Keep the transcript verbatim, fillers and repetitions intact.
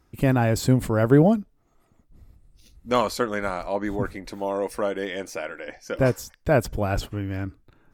Can I assume for everyone? No, certainly not. I'll be working tomorrow, Friday, and Saturday. So that's that's blasphemy, man.